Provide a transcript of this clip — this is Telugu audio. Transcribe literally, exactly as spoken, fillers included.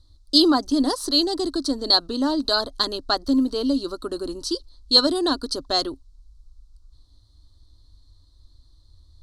ఈ మధ్యన శ్రీనగర్ కు చెందిన బిలాల్ డార్ అనే పద్దెనిమిదేళ్ల యువకుడు గురించి ఎవరో నాకు చెప్పారు.